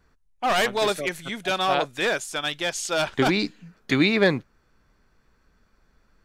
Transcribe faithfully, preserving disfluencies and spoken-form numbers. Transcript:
All right. Well, if if you've done all of this, then I guess. Uh... do we do we even